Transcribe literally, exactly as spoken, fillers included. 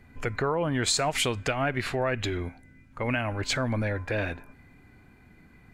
The girl and yourself shall die before I do. Go now and return when they are dead.